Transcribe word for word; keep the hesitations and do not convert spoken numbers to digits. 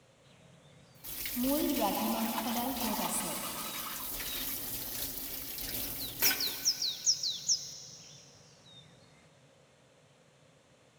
মোৰ দ্ৰাঘিমাংশডাল ক'ত আছে?